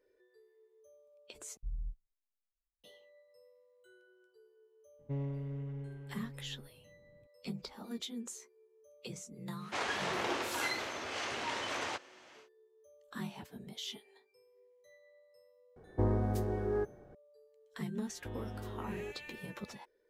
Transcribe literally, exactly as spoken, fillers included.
It's actually, intelligence is not enough. I have a mission. I must work hard to be able to